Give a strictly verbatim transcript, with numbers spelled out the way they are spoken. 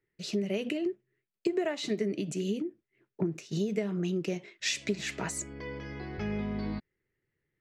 Regeln, überraschenden Ideen und jeder Menge Spielspaß.